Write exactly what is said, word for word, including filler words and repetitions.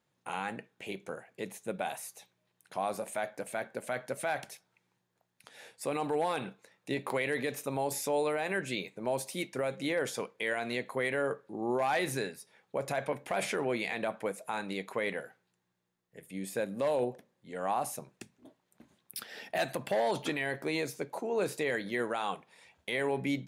on paper. It's the best. Cause, effect, effect, effect, effect. So number one, the equator gets the most solar energy, the most heat throughout the year. So air on the equator rises. What type of pressure will you end up with on the equator? If you said low, you're awesome. At the poles, generically, it's the coolest air year-round. Air will be